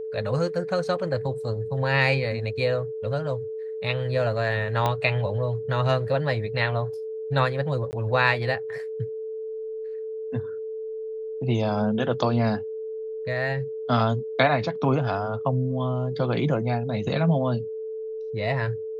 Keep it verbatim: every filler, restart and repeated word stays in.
rồi đủ thứ thứ, thứ sốt đến từ phô phường phô mai rồi này kia luôn, đủ thứ luôn. Ăn vô là gọi là no căng bụng luôn, no hơn cái bánh mì Việt Nam luôn, no như bánh mì quần qua vậy đó. Thế thì uh, đấy là tôi nha. Ok. Ờ, cái này chắc tôi hả không ờ, cho gợi ý được nha, cái này dễ lắm ông ơi. Dễ hả?